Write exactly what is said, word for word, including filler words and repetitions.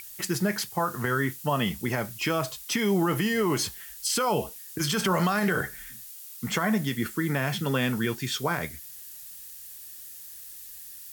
This next part very funny. We have just two reviews. So, this is just a reminder. I'm trying to give you free National Land Realty swag.